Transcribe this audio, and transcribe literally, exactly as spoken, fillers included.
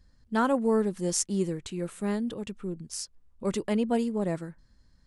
Not a word of this either to your friend or to Prudence, or to anybody whatever.